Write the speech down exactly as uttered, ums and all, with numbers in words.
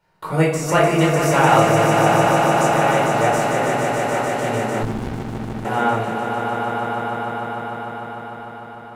Quite slightly different styles. Um,